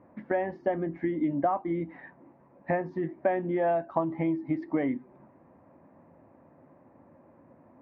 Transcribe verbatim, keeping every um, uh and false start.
Friends Cemetery in Darby, Pennsylvania contains his grave.